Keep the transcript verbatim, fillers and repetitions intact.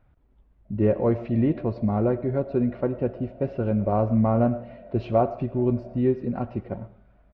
Der Euphiletos-Maler gehört zu den qualitativ besseren Vasenmalern des Schwarzfigurenstils in Attika.